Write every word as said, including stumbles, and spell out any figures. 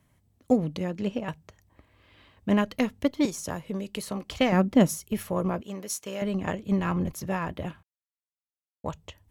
odödlighet. Men att öppet visa hur mycket som krävdes i form av investeringar i namnets värde. Hårt.